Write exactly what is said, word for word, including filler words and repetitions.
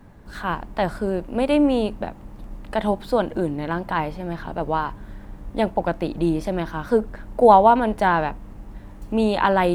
ค่ะแต่คือไม่ได้มีแบบกระทบส่วนอื่นในร่างกายใช่ไหมคะแบบว่ายังปกติดีใช่ไหมคะคือกลัวว่ามันจะแบบมีอะไร